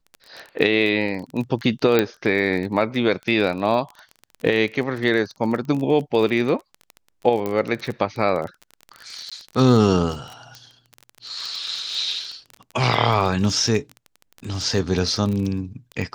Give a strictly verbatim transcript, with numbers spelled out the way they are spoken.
eh, un poquito este, más divertida, ¿no? Eh, ¿qué prefieres? ¿Comerte un huevo podrido o beber leche pasada? Ah, ah, no sé, no sé, pero son, es